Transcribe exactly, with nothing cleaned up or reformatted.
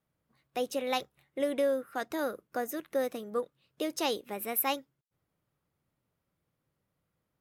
Tay chân lạnh, lừ đừ, khó thở, co rút cơ thành bụng, tiêu chảy và da xanh.